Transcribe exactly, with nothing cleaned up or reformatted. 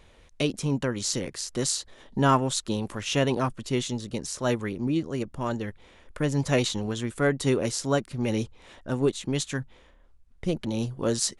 eighteen thirty-six. This novel scheme for shutting off petitions against slavery immediately upon their presentation was referred to a select committee, of which Mister Pinckney was